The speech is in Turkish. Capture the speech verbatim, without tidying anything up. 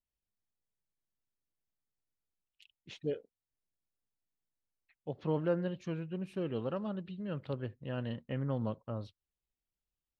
İşte o problemlerin çözüldüğünü söylüyorlar ama hani bilmiyorum tabii. Yani emin olmak lazım.